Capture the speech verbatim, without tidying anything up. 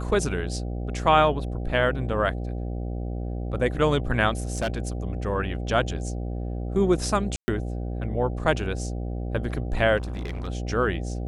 inquisitors, the trial was prepared and directed, but they could only pronounce the sentence of the majority of judges, who with some truth and more prejudice had been compared to the English juries.